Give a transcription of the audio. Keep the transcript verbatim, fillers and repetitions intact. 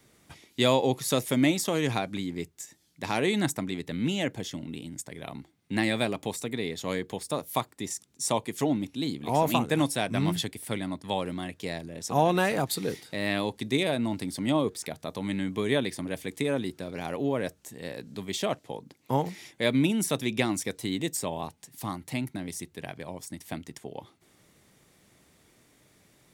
Ja, och så att för mig så har det här blivit... Det här har ju nästan blivit en mer personlig Instagram. När jag väl har postat grejer så har jag postat faktiskt saker från mitt liv. Liksom. Ja, inte något så här där mm. man försöker följa något varumärke eller så. Ja, där, nej, liksom. Absolut. Eh, och det är någonting som jag har uppskattat. Om vi nu börjar liksom reflektera lite över det här året eh, då vi kört podd. Ja. Och jag minns att vi ganska tidigt sa att fan, tänk när vi sitter där vid avsnitt femtiotvå.